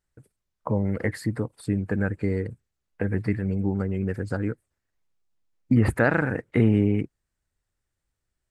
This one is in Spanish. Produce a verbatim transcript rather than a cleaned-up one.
con éxito sin tener que repetir ningún año innecesario y estar eh,